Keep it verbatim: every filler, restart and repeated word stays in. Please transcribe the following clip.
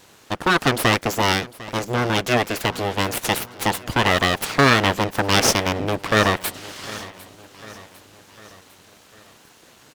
The problem, in fact, is that, as normally do at these types of events, just, just put out a ton of information and new products